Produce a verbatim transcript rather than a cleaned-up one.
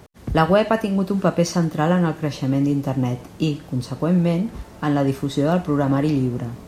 La web ha tingut un paper central en el creixement d'Internet i, conseqüentment, en la difusió del programari lliure.